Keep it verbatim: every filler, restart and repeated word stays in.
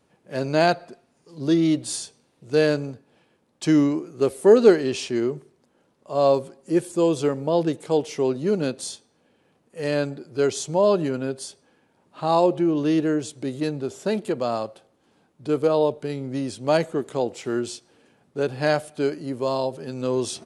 And that leads then to the further issue of if those are multicultural units and they're small units, how do leaders begin to think about developing these microcultures that have to evolve in those